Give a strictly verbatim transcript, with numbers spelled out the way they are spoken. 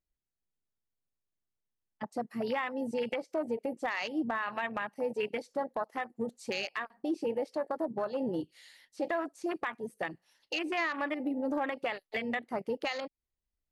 আচ্ছা ভাইয়া, আমি যে দেশটা যেতে চাই বা আমার মাথায় যে দেশটার কথা ঘুরছে, আপনি সেই দেশটার কথা বলেননি। সেটা হচ্ছে পাকিস্তান। এই যে আমাদের বিভিন্ন ধরনের ক্যালেন্ডার থাকে,